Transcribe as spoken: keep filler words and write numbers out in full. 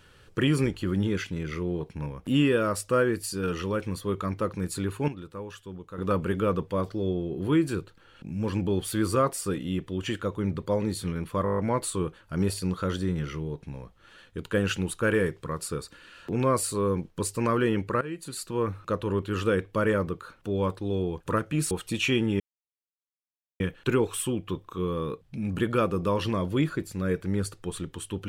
признаки внешние животного и оставить желательно свой контактный телефон для того, чтобы когда бригада по отлову выйдет, можно было связаться и получить какую-нибудь дополнительную информацию о месте нахождения животного. Это, конечно, ускоряет процесс. У нас постановлением правительства, которое утверждает порядок по отлову, прописано в течение трех суток бригада должна выехать на это место после поступления